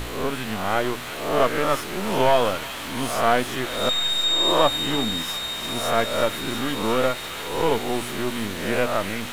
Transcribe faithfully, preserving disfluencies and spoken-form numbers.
quatorze de maio, por apenas um dólar no site Ola Filmes. O site da distribuidora colocou o filme diretamente